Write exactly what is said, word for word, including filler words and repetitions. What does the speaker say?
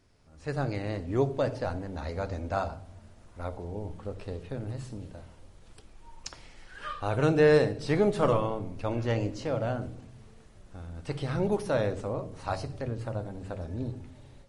세상에 유혹받지 않는 나이가 된다라고 그렇게 표현을 했습니다. 아, 그런데 지금처럼 경쟁이 치열한, 특히 한국 사회에서 사십 대를 살아가는 사람이